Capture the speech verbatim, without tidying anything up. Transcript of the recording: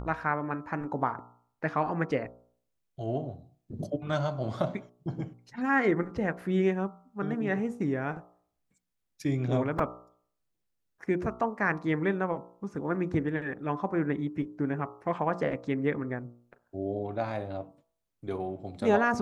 ราคาประมาณพันกว่าบาทแต่เขาเอามาแจกโอ้คุ้มนะครับผมว่าใช่มันแจกฟรีไงครับ มันไม่มีอะไรให้เสียจริงโหครับแล้วแบบ คือถ้าต้องการเกมเล่นแล้วแบบรู้สึกว่าไม่มีเกมจะเล่นลองเข้าไปดูในอีพิกดูนะครับเพราะเขาก็แจกเกมเยอะเหมือนกันโอ้ได้เลยครับเดี๋ยวผมจะลองเนี่ยล่า